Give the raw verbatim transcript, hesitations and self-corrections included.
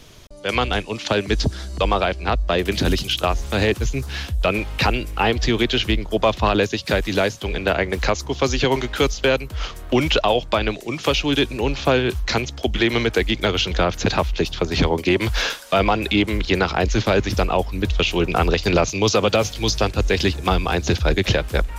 Wenn man einen Unfall mit Sommerreifen hat, bei winterlichen Straßenverhältnissen, dann kann einem theoretisch wegen grober Fahrlässigkeit die Leistung in der eigenen Kaskoversicherung gekürzt werden. Und auch bei einem unverschuldeten Unfall kann es Probleme mit der gegnerischen Kfz-Haftpflichtversicherung geben, weil man eben je nach Einzelfall sich dann auch ein Mitverschulden anrechnen lassen muss. Aber das muss dann tatsächlich immer im Einzelfall geklärt werden.